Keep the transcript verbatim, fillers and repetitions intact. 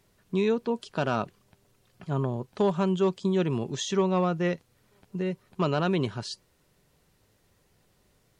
乳幼頭期からあの頭半上筋よりも後ろ側でで、まあ、斜めに走